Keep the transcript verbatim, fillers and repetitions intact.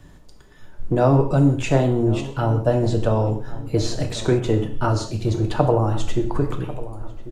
No unchanged albendazole is excreted as it is metabolized too quickly.